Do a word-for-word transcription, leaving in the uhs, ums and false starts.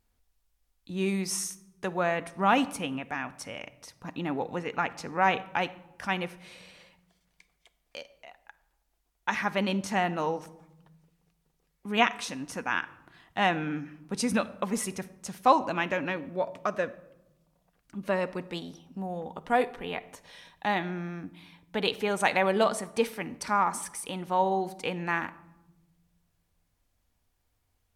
use the word writing about it. You know, what was it like to write? I kind of, I have an internal reaction to that, um, which is not obviously to, to fault them. I don't know what other verb would be more appropriate. Um, but it feels like there were lots of different tasks involved in that